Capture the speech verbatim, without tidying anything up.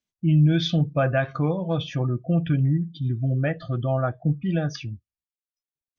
Ils ne sont pas d'accord sur le contenu qu'ils vont mettre dans la compilation.